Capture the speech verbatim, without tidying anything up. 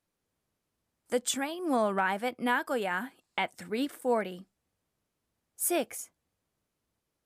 The train will arrive at Nagoya at three forty. six.